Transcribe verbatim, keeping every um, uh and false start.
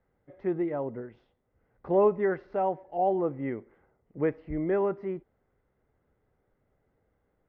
to the elders. Clothe yourself, all of you, with humility.